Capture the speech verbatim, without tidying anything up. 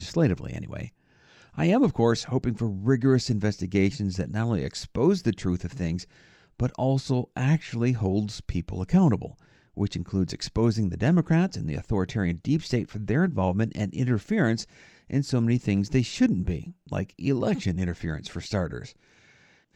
legislatively anyway. I am, of course, hoping for rigorous investigations that not only expose the truth of things, but also actually holds people accountable, which includes exposing the Democrats and the authoritarian deep state for their involvement and interference in so many things they shouldn't be, like election interference for starters.